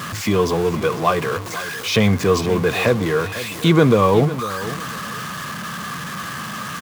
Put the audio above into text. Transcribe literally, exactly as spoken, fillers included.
feels a little bit lighter. Shame feels a little bit heavier, even though